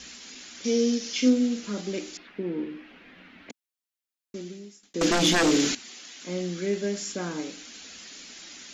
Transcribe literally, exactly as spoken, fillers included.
Pei-Chung Public School, Police Division, and Riverside.